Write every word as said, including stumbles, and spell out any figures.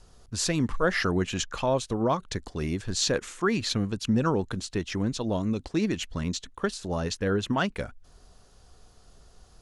The same pressure which has caused the rock to cleave has set free some of its mineral constituents along the cleavage planes to crystallize there as mica.